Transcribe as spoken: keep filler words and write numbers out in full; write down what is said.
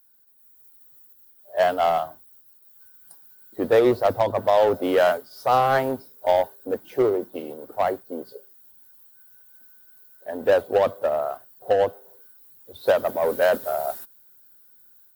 And uh, today I talk about the uh, signs of maturity in Christ Jesus. And that's what uh, Paul said about that uh,